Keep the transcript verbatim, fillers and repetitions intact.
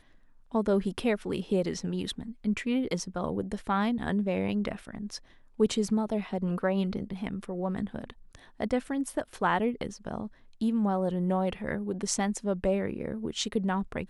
although he carefully hid his amusement and treated Isabel with the fine, unvarying deference which his mother had ingrained into him for womanhood, a deference that flattered Isabel even while it annoyed her with the sense of a barrier which she could not break